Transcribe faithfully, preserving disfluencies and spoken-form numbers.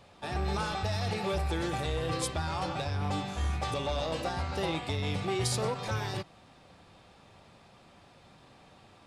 And my daddy with their heads bowed down, the love that they gave me so kind.